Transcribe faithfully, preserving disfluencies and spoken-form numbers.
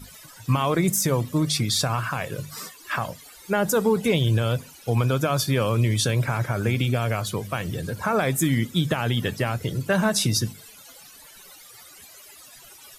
Maurizio Gucci 杀害了。好，那这部电影呢，我们都知道是由女神卡卡 Lady Gaga 所扮演的，她来自于意大利的家庭，但她其实